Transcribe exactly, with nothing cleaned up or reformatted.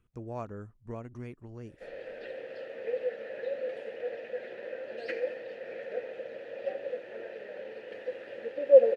The water brought a great relief.